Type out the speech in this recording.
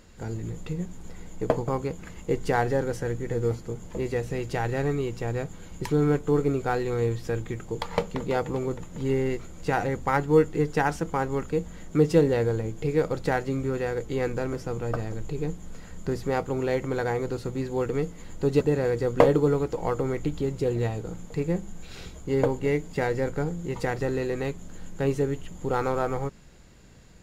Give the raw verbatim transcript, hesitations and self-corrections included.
डाल देना, ठीक है। ये खोखा हो गया। ये चार्जर का सर्किट है दोस्तों, ये जैसे ये चार्जर है ना, ये चार्जर इसमें मैं तोड़ के निकाल लिया हूँ ये सर्किट को, क्योंकि आप लोगों को ये चार पाँच वोल्ट ये चार से पाँच वोल्ट के में चल जाएगा लाइट, ठीक है, और चार्जिंग भी हो जाएगा, ये अंदर में सब रह जाएगा, ठीक है। तो इसमें आप लोग लाइट में लगाएंगे दो सौ बीस वोल्ट में तो जलते रहेगा, जब लाइट बोलोगे तो ऑटोमेटिक ये जल जाएगा, ठीक है। ये हो गया एक चार्जर का, ये चार्जर ले लेना है कहीं से भी पुराना वराना हो।